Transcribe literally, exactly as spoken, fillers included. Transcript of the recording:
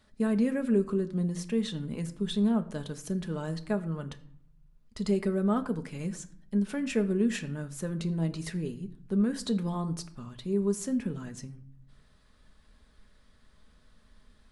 The idea of local administration is pushing out that of centralized government. To take a remarkable case, in the French Revolution of seventeen ninety-three, the most advanced party was centralizing.